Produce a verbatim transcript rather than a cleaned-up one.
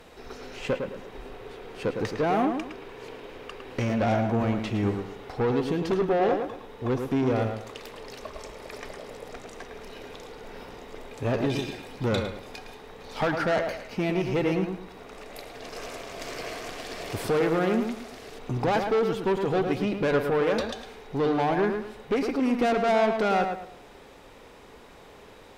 shut, shut this down, and I'm going to pour this into the bowl with the, uh, that is the hard crack candy hitting the flavoring. And glass bowls are supposed to hold the heat better for you, a little longer. Basically, you've got about uh,